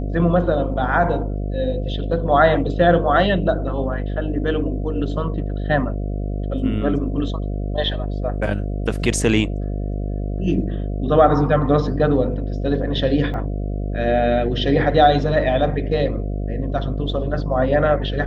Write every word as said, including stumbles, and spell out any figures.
يلزمه مثلا بعدد تيشيرتات معين بسعر معين، لا ده هو هيخلي باله من كل سنتي في الخامه، يخلي باله من كل سنتي في القماشه نفسها. فعلا تفكير سليم. وطبعا لازم تعمل دراسه جدوى، انت بتستهدف انهي شريحه، آه والشريحه دي عايزه لها اعلان بكام، لان انت عشان توصل لناس معينه بشريحه